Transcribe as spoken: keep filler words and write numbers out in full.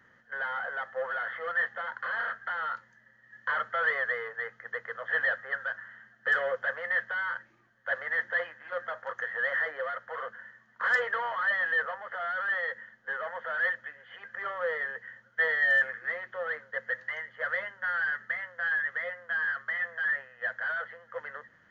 la, la población está harta, harta de, de, de, de que no se le atienda, pero también está, también está idiota porque se deja llevar por, ay no, ay, les vamos a dar, les vamos a dar el principio del, del grito de independencia, vengan, vengan, vengan, vengan, y a cada cinco minutos